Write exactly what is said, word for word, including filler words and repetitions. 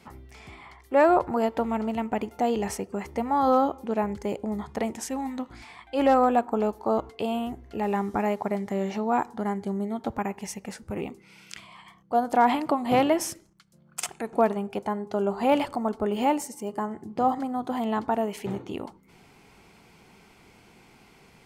Luego voy a tomar mi lamparita y la seco de este modo durante unos treinta segundos y luego la coloco en la lámpara de cuarenta y ocho watts durante un minuto para que seque súper bien. Cuando trabajen con geles, recuerden que tanto los geles como el poligel se secan dos minutos en lámpara definitivo.